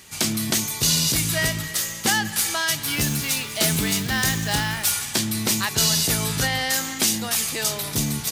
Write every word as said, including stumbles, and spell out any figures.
She said, that's my duty every night. I, I go and kill them, go and kill